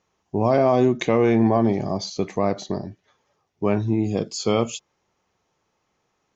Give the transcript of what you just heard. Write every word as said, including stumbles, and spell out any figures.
“Why are you carrying money?” asked the tribesman, when he had searched